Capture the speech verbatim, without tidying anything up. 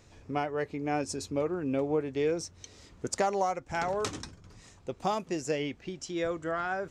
You might recognize this motor and know what it is. But it's got a lot of power. The pump is a P T O drive.